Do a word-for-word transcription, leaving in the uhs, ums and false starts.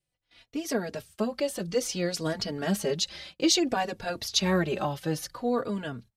These are the focus of this year's Lenten message issued by the Pope's Charity Office, Cor Unum.